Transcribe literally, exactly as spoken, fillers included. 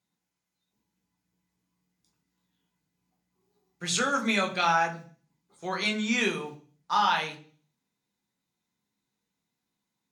Preserve me, O God, for in you I